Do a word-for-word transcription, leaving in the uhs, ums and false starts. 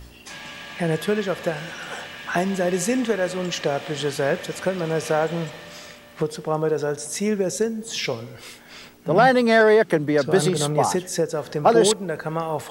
Ja, natürlich, auf der einen Seite sind wir das unsterbliche Selbst. Jetzt könnte man ja sagen, wozu brauchen wir das als Ziel? Wir sind es schon. The landing area can be a busy spot. Hier sitzt jetzt auf dem Boden, da kann man auch